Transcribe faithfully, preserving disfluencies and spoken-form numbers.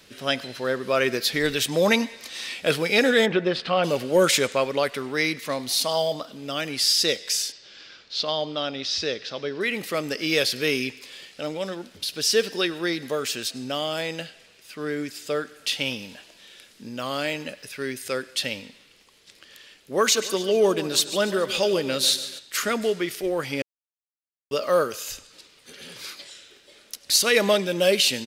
Thankful for everybody that's here this morning. As we enter into this time of worship, I would like to read from Psalm ninety-six. Psalm ninety-six. I'll be reading from the E S V, and I'm going to specifically read verses nine through thirteen. nine through thirteen. Worship the Lord in the splendor of holiness. Tremble before him, the earth. Say among the nations,